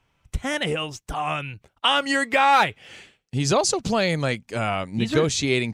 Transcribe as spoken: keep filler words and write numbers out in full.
Tannehill's done. I'm your guy. He's also playing like uh, negotiating